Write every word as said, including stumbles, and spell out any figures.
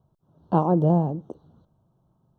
أعداد